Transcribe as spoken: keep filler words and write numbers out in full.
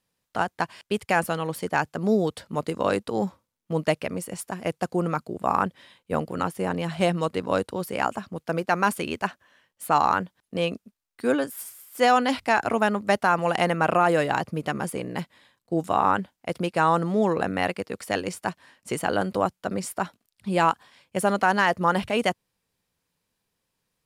Että pitkään se on ollut sitä, että muut motivoituu mun tekemisestä, että kun mä kuvaan jonkun asian ja he motivoituu sieltä, mutta mitä mä siitä saan, niin kyllä se on ehkä ruvennut vetää mulle enemmän rajoja, että mitä mä sinne kuvaan, että mikä on mulle merkityksellistä sisällön tuottamista. Ja, ja sanotaan näin, että mä oon ehkä itse